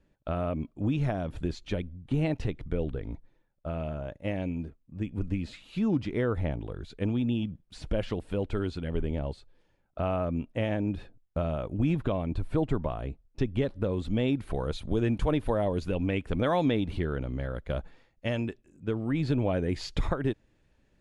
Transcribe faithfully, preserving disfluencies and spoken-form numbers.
Um, we have this gigantic building uh, and the, with these huge air handlers, and we need special filters and everything else. Um, and uh, we've gone to FilterBuy to get those made for us. Within twenty-four hours, they'll make them. They're all made here in America. And the reason why they started